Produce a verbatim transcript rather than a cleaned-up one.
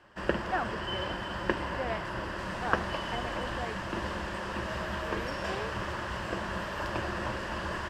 That was good. Good actually. Oh, and it was like, seriously?